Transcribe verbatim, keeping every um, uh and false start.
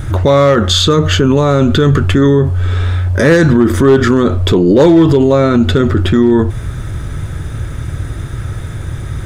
required suction line temperature, add refrigerant to lower the line temperature,